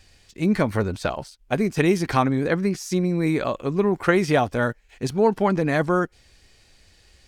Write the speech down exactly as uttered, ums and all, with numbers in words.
income for themselves. I think today's economy, with everything seemingly a, a little crazy out there, is more important than ever